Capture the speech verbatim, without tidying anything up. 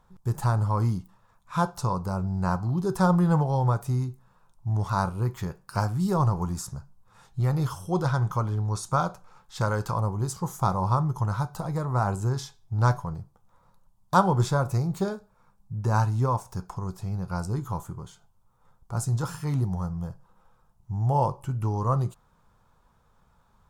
به تنهایی حتی در نبود تمرین مقاومتی محرک قوی آنابولیسمه. یعنی خود همین کالری مثبت شرایط آنابولیسم رو فراهم میکنه حتی اگر ورزش نکنیم، اما به شرط اینکه دریافت پروتئین غذایی کافی باشه. پس اینجا خیلی مهمه ما تو دورانی